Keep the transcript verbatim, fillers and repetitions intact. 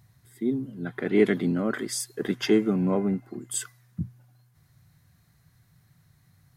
Nel film la carriera di Norris riceve un nuovo impulso.